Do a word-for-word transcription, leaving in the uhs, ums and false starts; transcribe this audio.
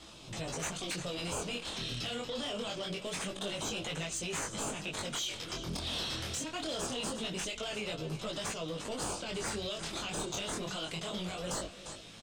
სახელმწიფო მინისტრი ევროპულ და ევროატლანტიკურ სტრუქტურებში ინტეგრაციის საკითხებში. საქართველოს ხელისუფლების დეკლარირებულ პროდასავლურ კურსს ტრადიციულად მხარს უჭერს მოქალაქეთა უმრავლესობა.